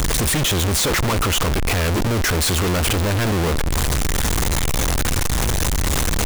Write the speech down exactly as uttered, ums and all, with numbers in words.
the features with such microscopic care that no traces were left of their handiwork.